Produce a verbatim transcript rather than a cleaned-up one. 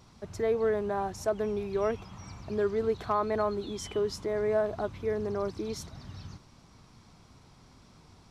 Today we're in uh, southern New York, and they're really common on the East Coast area up here in the Northeast.